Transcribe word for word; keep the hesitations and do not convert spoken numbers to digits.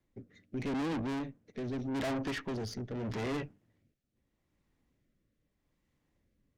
Não queria nem ver. Às vezes virava o pescoço assim pra não ver.